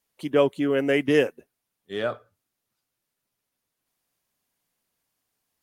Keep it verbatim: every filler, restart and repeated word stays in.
Kidoku, and they did. Yep.